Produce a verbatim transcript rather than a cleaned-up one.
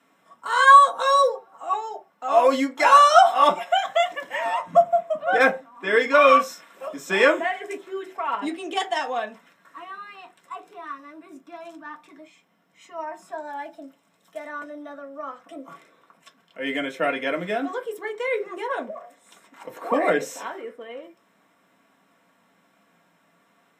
Oh, oh, oh, oh. Oh, you got oh. oh. Yeah, there he goes. You see him? That is a huge frog. You can get that one. I only, I can. I'm just getting back to the sh shore so that I can get on another rock. And are you going to try to get him again? Oh, look, he's right there. You can get him. Of course. Of course. Obviously.